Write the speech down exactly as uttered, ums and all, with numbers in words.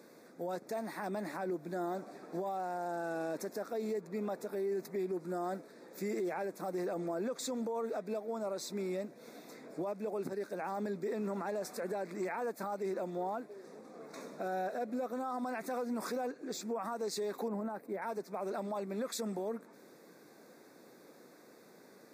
وتنحى منحى لبنان وتتقيد بما تقيدت به لبنان في إعادة هذه الأموال. لوكسمبورغ أبلغونا رسميا وأبلغوا الفريق العامل بأنهم على استعداد لإعادة هذه الأموال. أبلغناهم، أنا أعتقد أنه خلال الأسبوع هذا سيكون هناك إعادة بعض الأموال من لوكسمبورغ.